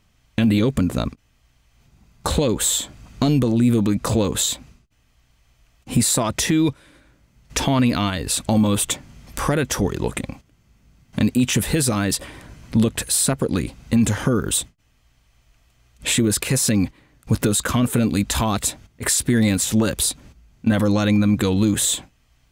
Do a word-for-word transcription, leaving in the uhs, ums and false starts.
And he opened them. Close. Unbelievably close. He saw two tawny eyes, almost predatory looking, and each of his eyes looked separately into hers. She was kissing with those confidently taut, experienced lips, never letting them go loose.